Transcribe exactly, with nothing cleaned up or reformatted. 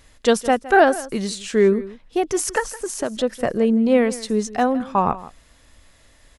Just at first, it is true, he had discussed the subjects that lay nearest to his own heart.